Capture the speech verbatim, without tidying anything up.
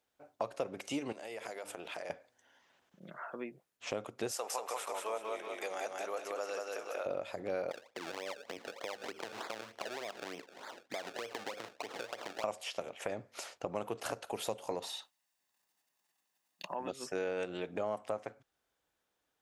اكتر بكتير من اي حاجه في الحياه حبيبي. عشان كنت لسه بفكر في موضوع الجامعات دلوقتي بدأت تبقى حاجة اللي هو انت تقعد تتعلم عشان بعد كده تبقى كورسات عشان تعرف تشتغل، فاهم؟ طب انا كنت خدت كورسات وخلاص، بس الجامعة بتاعتك